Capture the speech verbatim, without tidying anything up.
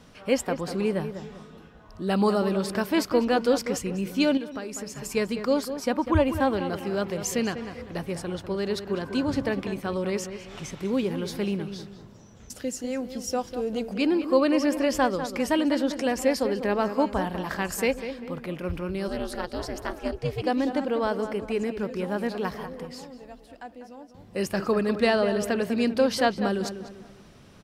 esta posibilidad. La moda de los cafés con gatos, que se inició en los países asiáticos, se ha popularizado en la ciudad del Sena, gracias a los poderes curativos y tranquilizadores que se atribuyen a los felinos. Vienen jóvenes estresados que salen de sus clases o del trabajo para relajarse, porque el ronroneo de los gatos está científicamente probado que tiene propiedades relajantes. Esta joven empleada del establecimiento, Shad Malus,